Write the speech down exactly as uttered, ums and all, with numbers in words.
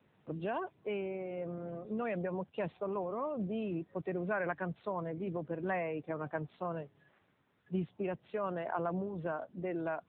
Già, e mh, noi abbiamo chiesto a loro di poter usare la canzone Vivo per lei, che è una canzone di ispirazione alla musa della